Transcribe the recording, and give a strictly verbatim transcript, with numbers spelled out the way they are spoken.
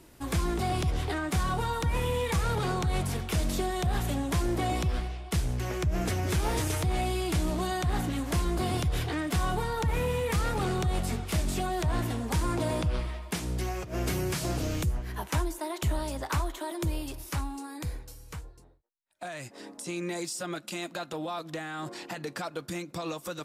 Hey, teenage summer camp, got the walk down. Had to cop the pink polo for the